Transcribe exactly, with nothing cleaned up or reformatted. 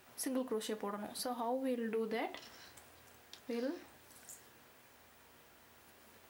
single crochet போடணும். So how we'll do that, we'll